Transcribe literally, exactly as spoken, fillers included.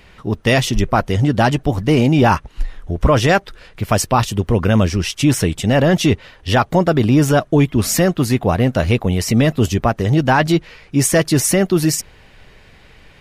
o teste de paternidade por D N A. O projeto, que faz parte do programa Justiça Itinerante, já contabiliza oitocentos e quarenta reconhecimentos de paternidade e setecentos e